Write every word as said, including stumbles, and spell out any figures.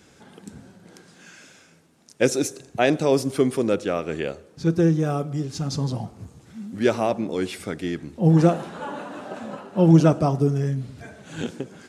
Es ist eintausendfünfhundert Jahre her. C'était il y a mille cinq cents ans. Wir haben euch vergeben. On vous a, on vous a pardonné.